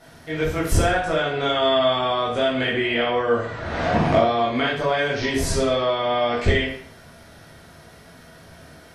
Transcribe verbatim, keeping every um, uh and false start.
In the third set, and uh, then maybe our uh, mental energies uh, came